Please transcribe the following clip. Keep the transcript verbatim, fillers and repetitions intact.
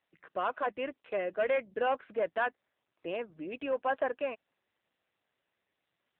विकपा खातीर खेळगडे ड्रग्स घेतात तें वीट येवपा सारकें.